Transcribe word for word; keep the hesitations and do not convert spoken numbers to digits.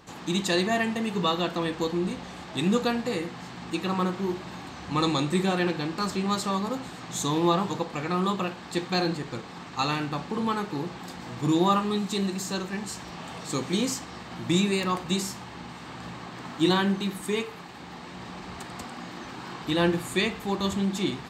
ఇది చదివారంటే మీకు బాగా అర్థమైపోతుంది. ఎందుకంటే ఇక్కడ మనకు మన మంత్రి గారైన గంటా శ్రీనివాసరావు గారు సోమవారం ఒక ప్రకటనలో ప్ర చెప్పారని చెప్పారు. అలాంటప్పుడు మనకు గురువారం నుంచి ఎందుకు ఇస్తారు friends? So please beware of this. ఇలాంటి ఫేక్ ఇలాంటి ఫేక్ ఫొటోస్ నుంచి